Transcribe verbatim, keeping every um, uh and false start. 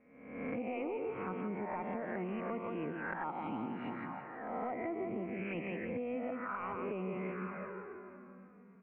Today, talking to Doctor Ernie Ortiz talking. What does it take to make a big, lasting